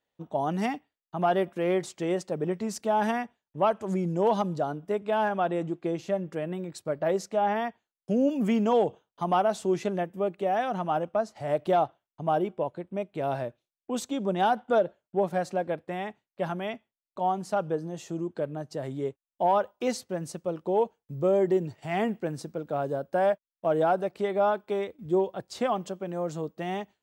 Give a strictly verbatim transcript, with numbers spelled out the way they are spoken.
कौन हैं, हमारे ट्रेड्स, ट्रेड्स, एबिलिटीज़ क्या हैं, व्हाट वी नो, हम जानते क्या है, हमारे एजुकेशन, ट्रेनिंग, एक्सपर्टाइज क्या है, whom वी नो, हमारा सोशल नेटवर्क क्या है और हमारे पास है क्या, हमारी पॉकेट में क्या है। उसकी बुनियाद पर वो फैसला करते हैं कि हमें कौन सा बिजनेस शुरू करना चाहिए, और इस प्रिंसिपल को बर्ड इन हैंड प्रिंसिपल कहा जाता है। और याद रखिएगा कि जो अच्छे एंटरप्रेन्योर्स होते हैं